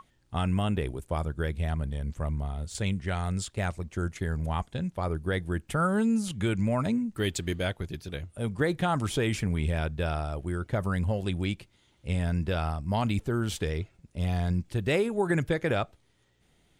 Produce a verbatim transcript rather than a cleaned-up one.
on Monday with Father Greg Hammond in from uh, Saint John's Catholic Church here in Wahpeton. Father Greg returns. Good morning. Great to be back with you today. A great conversation we had. Uh, we were covering Holy Week and uh, Maundy Thursday, and today we're going to pick it up